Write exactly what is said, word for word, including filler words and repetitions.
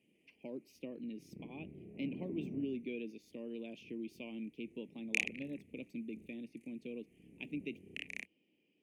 Hart starting his spot, and Hart was really good as a starter last year. We saw him capable of playing a lot of minutes, put up some big fantasy point totals. I think that